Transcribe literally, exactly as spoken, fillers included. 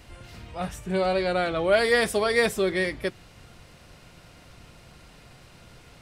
Este vale ganar. La voy en eso, va en eso. Que, que